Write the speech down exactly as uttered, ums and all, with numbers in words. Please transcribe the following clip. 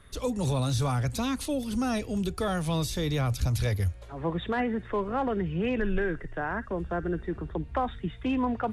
Het is ook nog wel een zware taak volgens mij om de kar van het C D A te gaan trekken. Nou, volgens mij is het vooral een hele leuke taak. Want we hebben natuurlijk een fantastisch team om campagne